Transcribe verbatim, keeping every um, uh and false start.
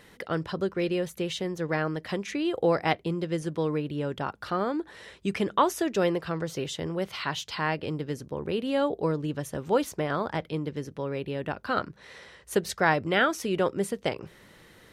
on public radio stations around the country or at indivisible radio dot com. You can also join the conversation with hashtag Indivisible Radio or leave us a voicemail at indivisible radio dot com. Subscribe now so you don't miss a thing.